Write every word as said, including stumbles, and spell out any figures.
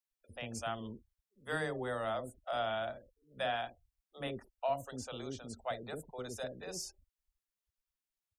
things I'm very aware of uh, that make offering solutions quite difficult is that this